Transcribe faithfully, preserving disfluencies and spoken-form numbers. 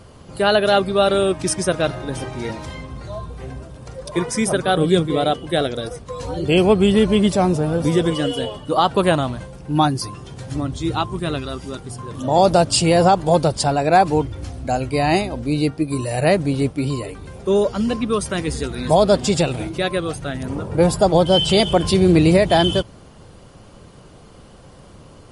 क्या लग रहा है आपकी बार किसकी सरकार रह सकती है? किसकी सरकार होगी आपकी बार, आपको क्या लग रहा है? देखो बीजेपी की चांस है। बीजेपी की चांस है। तो आपका क्या नाम है? मानसी। मानसी, आपको क्या लग रहा है आपकी बार किसकी सरकार? बहुत अच्छी है साहब, बहुत अच्छा लग रहा है। वोट डाल के आए और बीजेपी की लहर है, बीजेपी ही जाएगी। तो अंदर की व्यवस्थाएं कैसी चल रही हैं? बहुत अच्छी चल रही है। क्या क्या व्यवस्थाएं हैं अंदर? व्यवस्था बहुत अच्छी है, पर्ची भी मिली है टाइम पे।